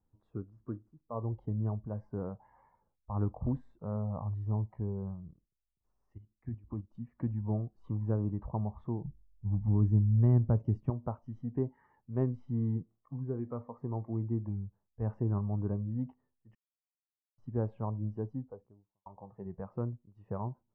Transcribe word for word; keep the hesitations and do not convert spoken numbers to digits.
ce dispositif pardon, qui est mis en place euh, par le Crous euh, en disant que c'est que du positif, que du bon. Si vous avez les trois morceaux, vous ne posez même pas de questions, participez. Même si vous n'avez pas forcément pour idée de percer dans le monde de la musique, participez à ce genre d'initiative parce que vous rencontrez des personnes différentes.